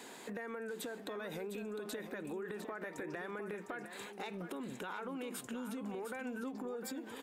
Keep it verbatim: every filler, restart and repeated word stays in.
Diamond রয়েছে, আর তলায় hanging রয়েছে একটা গোল্ডের পার্ট, একটা ডায়মন্ডের পার্ট। একদম দারুণ এক্সক্লুসিভ মডার্ন লুক রয়েছে।